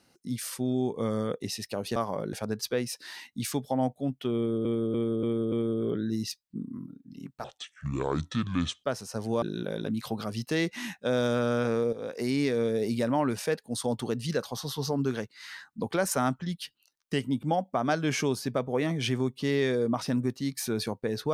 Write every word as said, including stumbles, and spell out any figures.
il faut, euh, et c'est ce qu'a réussi à faire, faire Dead Space, il faut prendre en compte euh, les, les particularités de l'espace, à savoir la, la microgravité, euh, et euh, également le fait qu'on soit entouré de vide à trois cent soixante degrés. Donc là, ça implique techniquement pas mal de choses. C'est pas pour rien que j'évoquais euh, Martian Gothics sur P S un.